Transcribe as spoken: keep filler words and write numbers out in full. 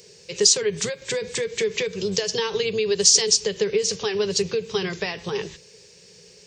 This sort of drip, drip, drip, drip, drip does not leave me with a sense that there is a plan, whether it's a good plan or a bad plan.